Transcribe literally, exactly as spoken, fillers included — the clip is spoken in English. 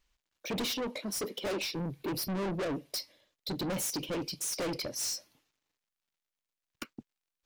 Traditional classification gives more weight to domesticated status.